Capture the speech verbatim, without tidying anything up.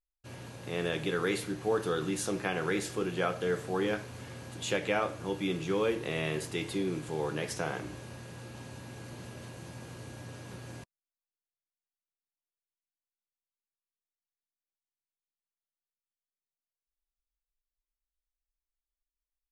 and uh, get a race report or at least some kind of race footage out there for you to check out. Hope you enjoyed, and stay tuned for next time.